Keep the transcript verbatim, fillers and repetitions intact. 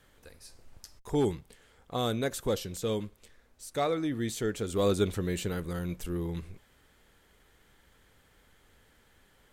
Thanks. Cool. Uh, next question. So scholarly research as well as information I've learned through